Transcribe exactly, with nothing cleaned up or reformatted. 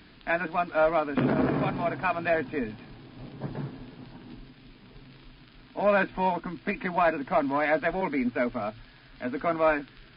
And there's one, uh, rather, there's one more to come, and there it is. All those four completely wide of the convoy, as they've all been so far. As the convoy